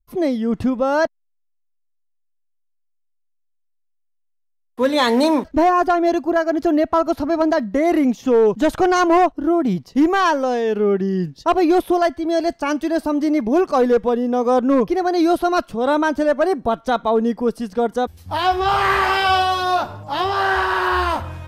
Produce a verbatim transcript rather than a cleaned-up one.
Này YouTuber बोली हाङ्निम भाइ आज हामीहरु कुरा गर्नेछौं नेपालको सबैभन्दा डेरिङ शो जसको नाम हो रोडिज हिमालय रोडिज। अब यो शोलाई तिमीहरुले चान्चुने सम्झिने भुल कहिले पनि नगर्नु किनभने यो शोमा छोरा मान्छेले पनि बच्चा पाउने कोसिस गर्छ। आमा आमा